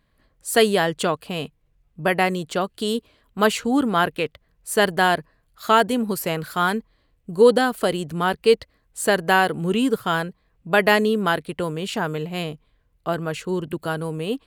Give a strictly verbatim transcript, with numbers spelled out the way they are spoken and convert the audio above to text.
سیال چوک ہیں بڈانی چوک کی مشہور مارکیٹ سردار خادم حسین خان، گودا فرید مارکیٹ سردار مرید خان بڈانی مارکیٹوں میں شامل ہیں اور مشہور دکانوں میں